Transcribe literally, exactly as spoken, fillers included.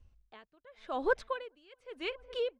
এতটা সহজ করে দিয়েছে যে কি